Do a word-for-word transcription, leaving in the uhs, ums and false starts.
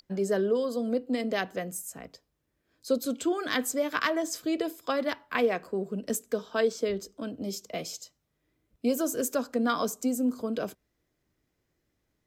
an dieser Losung mitten in der Adventszeit. So zu tun, als wäre alles Friede, Freude, Eierkuchen, ist geheuchelt und nicht echt. Jesus ist doch genau aus diesem Grund auf